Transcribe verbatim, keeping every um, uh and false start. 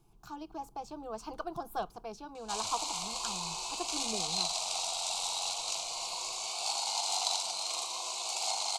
เขา request special meal ฉันก็เป็นคนเสิร์ฟ special meal นะแล้วเขาก็บอกไม่เอาเขาจะกินหมูไง